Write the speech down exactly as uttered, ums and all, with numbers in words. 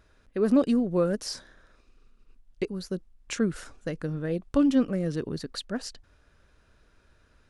It was not your words. It was the truth they conveyed, pungently as it was expressed.